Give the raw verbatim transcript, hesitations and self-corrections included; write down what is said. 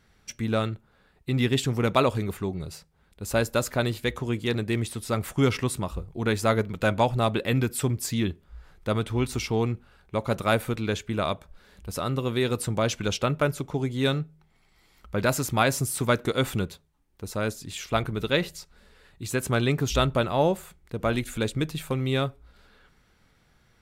Spielern in die Richtung, wo der Ball auch hingeflogen ist. Das heißt, das kann ich wegkorrigieren, indem ich sozusagen früher Schluss mache. Oder ich sage, dein Bauchnabel endet zum Ziel. Damit holst du schon locker drei Viertel der Spieler ab. Das andere wäre zum Beispiel das Standbein zu korrigieren, weil das ist meistens zu weit geöffnet. Das heißt, ich flanke mit rechts, ich setze mein linkes Standbein auf, der Ball liegt vielleicht mittig von mir